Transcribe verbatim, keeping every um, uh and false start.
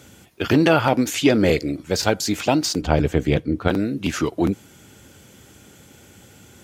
Rinder haben vier Mägen, weshalb sie Pflanzenteile verwerten können, die für uns